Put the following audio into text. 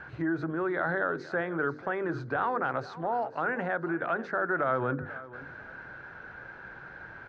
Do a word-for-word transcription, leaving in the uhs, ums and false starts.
Here's Amelia Earhart saying that her plane is down on a small, uninhabited, uncharted island.